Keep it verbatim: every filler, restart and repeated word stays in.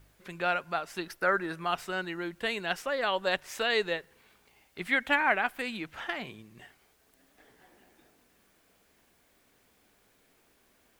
and got up about six thirty as my Sunday routine. I say all that to say that if you're tired, I feel your pain.